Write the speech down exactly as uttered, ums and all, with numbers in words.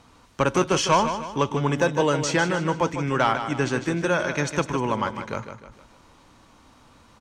Per tot açò, la Comunitat Valenciana no pot ignorar i desatendre aquesta problemàtica.